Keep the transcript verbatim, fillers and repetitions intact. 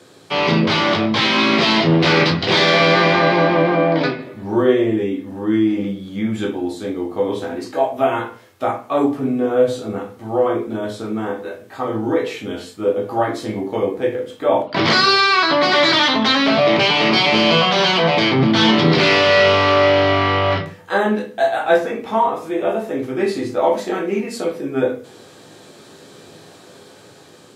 Really, really usable single coil sound. It's got that that openness and that brightness and that, that kind of richness that a great single coil pickup's got. And I think part of the other thing for this is that obviously I needed something that